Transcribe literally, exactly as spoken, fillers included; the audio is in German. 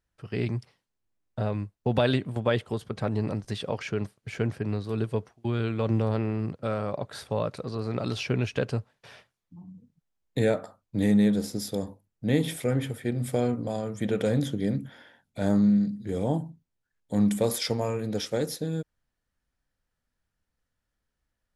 für Regen. Ähm, wobei, wobei ich Großbritannien an sich auch schön, schön finde. So Liverpool, London, äh, Oxford, also sind alles schöne Städte. Ja, nee, nee, das ist so. Nee, ich freue mich auf jeden Fall mal wieder dahin zu gehen. Ähm, ja. Und warst du schon mal in der Schweiz? äh?